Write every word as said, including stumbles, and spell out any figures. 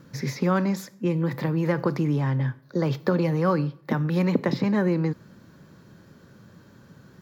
decisiones y en nuestra vida cotidiana. La historia de hoy también está llena de mensajes